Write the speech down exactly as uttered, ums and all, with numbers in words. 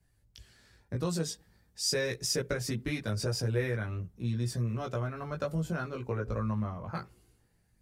Entonces, se, se precipitan, se aceleran y dicen, no, esta vaina no me está funcionando, el colesterol no me va a bajar.